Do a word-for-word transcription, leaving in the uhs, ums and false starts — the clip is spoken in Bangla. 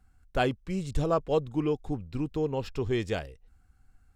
তাই পিচঢালা পথগুলো খুব দ্রুত নষ্ট হয়ে যায়